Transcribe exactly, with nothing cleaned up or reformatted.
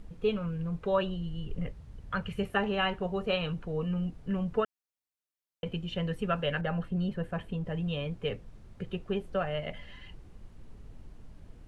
te non, non puoi, anche se sai che hai poco tempo, non, non puoi dicendo sì va bene abbiamo finito e far finta di niente, perché questo è